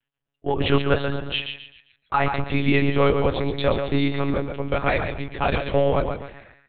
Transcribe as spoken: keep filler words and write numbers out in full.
What was your message? I really enjoy watching Chelsea come from behind and be kind of forward.